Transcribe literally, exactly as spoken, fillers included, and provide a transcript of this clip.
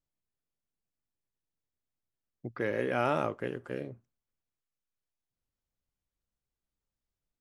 Ok, ah, ok, ok.